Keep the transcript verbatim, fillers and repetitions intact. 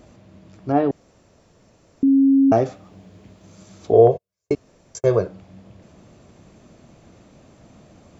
nine five four six seven.